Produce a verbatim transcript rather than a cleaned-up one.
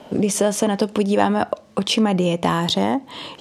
Když se zase na to podíváme očima dietáře,